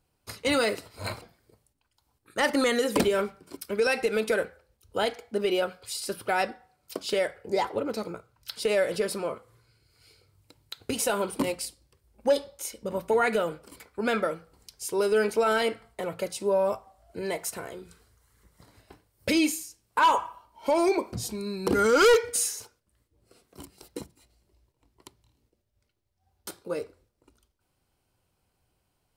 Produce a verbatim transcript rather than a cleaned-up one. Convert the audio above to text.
Anyways, that's gonna be the end of this video. If you liked it, make sure to like the video, subscribe, share. Yeah, what am I talking about? Share and share some more. Peace out, home snakes. Wait, but before I go, remember, slither and slide, and I'll catch you all next time. Peace out, home snakes. Wait.